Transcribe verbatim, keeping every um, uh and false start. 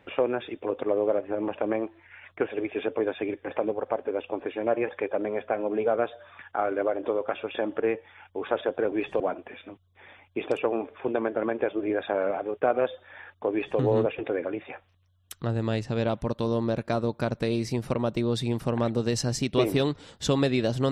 zonas e, por outro lado, garantizamos tamén que o servicio se poida seguir prestando por parte das concesionarias, que tamén están obligadas a levar, en todo caso, sempre o usarse previsto antes, non? Estas son fundamentalmente as medidas adoptadas co visto bo uh-huh. da Xunta de Galicia. Ademais, haberá por todo o mercado cartéis informativos informando desa situación. Sí. Son medidas non